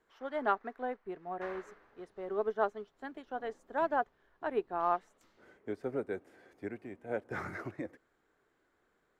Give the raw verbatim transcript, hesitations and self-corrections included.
Šodien apmeklēju pirmo reizi. Iespēja robežās viņš centīšoties strādāt arī kā ārsts. Jūs saprotiet, ķirurģija tā ir tāda lieta.